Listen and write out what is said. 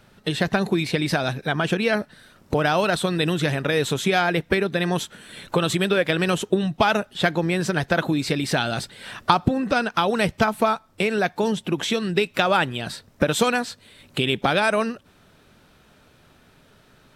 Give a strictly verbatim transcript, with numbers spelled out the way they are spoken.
ya están judicializadas. La mayoría por ahora son denuncias en redes sociales, pero tenemos conocimiento de que al menos un par ya comienzan a estar judicializadas. Apuntan a una estafa en la construcción de cabañas. Personas que le pagaron